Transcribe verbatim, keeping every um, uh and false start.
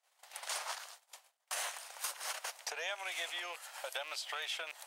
Today I'm going to give you a demonstration